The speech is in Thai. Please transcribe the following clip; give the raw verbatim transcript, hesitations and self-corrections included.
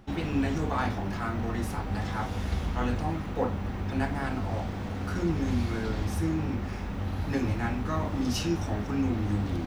เป็นนโยบายของทางบริษัทนะครับเราเลยต้องปลดพนักงานออกครึ่งหนึ่งเลยซึ่งหนึ่งในนั้นก็มีชื่อของคุณหนุ่มอยู่